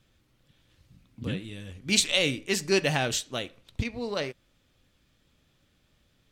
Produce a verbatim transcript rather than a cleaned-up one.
But yeah, yeah. Be, hey, it's good to have like people like